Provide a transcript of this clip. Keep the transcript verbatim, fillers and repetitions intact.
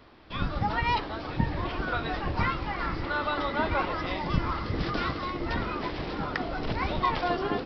砂場の中でね。